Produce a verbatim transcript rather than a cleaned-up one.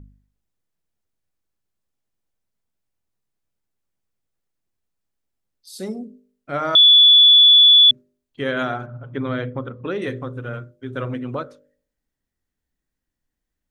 Sim. Ah, que é, aqui não é contra play, é contra literalmente um bot.